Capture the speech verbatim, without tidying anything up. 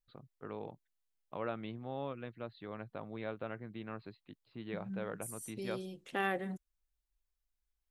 cosas. Pero ahora mismo la inflación está muy alta en Argentina. No sé si, ti- si llegaste a ver las noticias. Sí, claro.